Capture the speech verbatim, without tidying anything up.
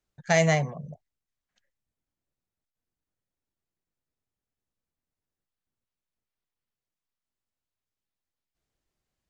買えないもんね。